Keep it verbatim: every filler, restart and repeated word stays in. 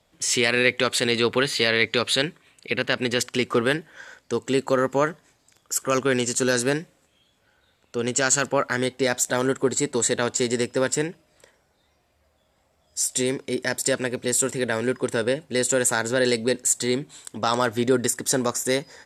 শেয়ারের একটি অপশান, এই যে উপরে শেয়ারের একটি অপশান, এটাতে আপনি জাস্ট ক্লিক করবেন। তো ক্লিক করার পর স্ক্রল করে নিচে চলে আসবেন। তো নিচে আসার পর আমি একটি অ্যাপস ডাউনলোড করেছি, তো সেটা হচ্ছে এই যে দেখতে পাচ্ছেন স্ট্রিম। এই অ্যাপসটি আপনাকে প্লে স্টোর থেকে ডাউনলোড করতে হবে। প্লে স্টোরে সার্চ বারে লিখবেন স্ট্রিম, বা আমার ভিডিও ডিসক্রিপশন বক্সে